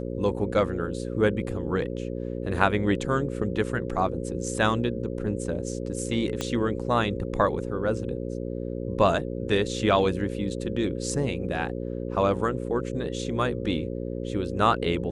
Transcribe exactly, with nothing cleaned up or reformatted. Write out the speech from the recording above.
local governors who had become rich, and having returned from different provinces, sounded the princess to see if she were inclined to part with her residence. But this she always refused to do, saying that, however unfortunate she might be, she was not able